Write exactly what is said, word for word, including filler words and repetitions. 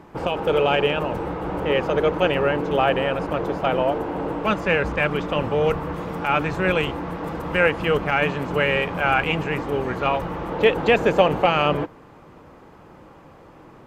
Softer to lie down on. Yeah, so they've got plenty of room to lie down as much as they like. Once they're established on board, uh, there's really very few occasions where uh, injuries will result. J just as on farm,